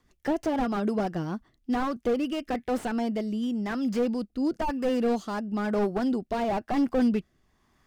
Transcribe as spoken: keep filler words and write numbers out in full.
ಲೆಕ್ಕಾಚಾರ ಮಾಡುವಾಗ ನಾವ್ ತೆರಿಗೆ ಕಟ್ಟೋ ಸಮಯದಲ್ಲಿ ನಮ್ ಜೇಬು ತೂತಾಗ್ದೇ ಇರೋ ಹಾಗ್ ಮಾಡೋ ಒಂದ್ ಉಪಾಯ ಕಂಡ್ಕೊಂಡ್ಬಿಟ್ವಿ.